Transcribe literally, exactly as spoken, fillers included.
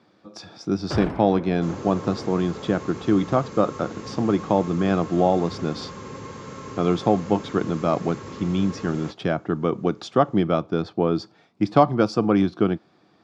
So this is Saint Paul again, First Thessalonians chapter two. He talks about uh, somebody called the man of lawlessness. Now there's whole books written about what he means here in this chapter, but what struck me about this was he's talking about somebody who's going to